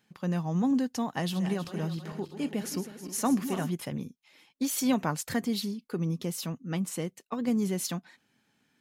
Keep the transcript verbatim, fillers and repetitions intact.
entrepreneurs en manque de temps à jongler entre leur vie pro et perso sans bouffer leur vie de famille. Ici, on parle stratégie, communication, mindset, organisation,